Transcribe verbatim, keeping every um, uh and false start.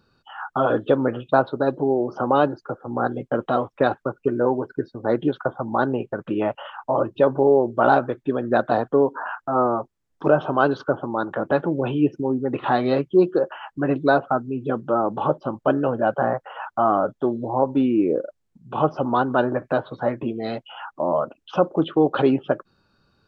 हाँ, जब middle class होता है तो समाज उसका सम्मान नहीं करता, उसके आसपास के लोग, उसकी सोसाइटी उसका सम्मान नहीं करती है। और जब वो बड़ा व्यक्ति बन जाता है तो आ, पूरा समाज उसका सम्मान करता है। तो वही इस मूवी में दिखाया गया है कि एक मिडिल क्लास आदमी जब आ, बहुत संपन्न हो जाता है, आ, तो वह भी बहुत सम्मान पाने लगता है सोसाइटी में, और सब कुछ वो खरीद सकता